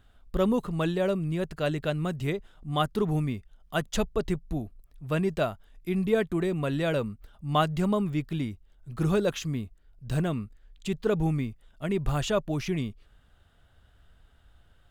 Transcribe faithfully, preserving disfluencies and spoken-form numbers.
प्रमुख मल्याळम नियतकालिकांमध्ये मातृभूमी, Achchappathippu, Vanita, India today Malayalam, Madhyamam weekly, गृहलक्ष्मी, धनम, चित्रभूमी आणि भाषापोषिणी.